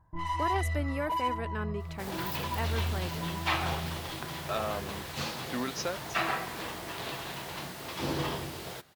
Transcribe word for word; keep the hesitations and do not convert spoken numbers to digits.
What has been your favorite non-league tournament you've ever played in? Um, dual set.